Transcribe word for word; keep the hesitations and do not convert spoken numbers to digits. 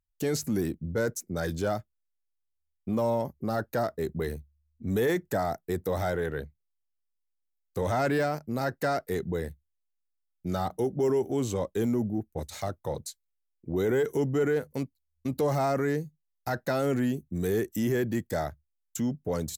Kingsley Bet Naija nọ n'aka ekpe mee ka ị tụgharịrị. Tụgharịa n'aka ekpe na okporo ụzọ Enugu Port Harcourt were obere ntụgharị aka nri mee ihe dịka two point